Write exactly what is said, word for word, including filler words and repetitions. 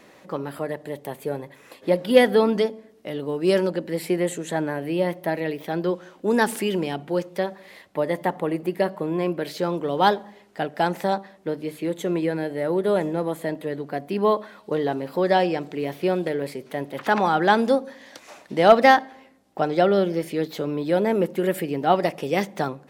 con mejores prestaciones. Y aquí es donde el Gobierno que preside Susana Díaz está realizando una firme apuesta por estas políticas con una inversión global que alcanza los dieciocho millones de euros en nuevos centros educativos o en la mejora y ampliación de lo existente. Estamos hablando de obras, cuando yo hablo de los dieciocho millones me estoy refiriendo a obras que ya están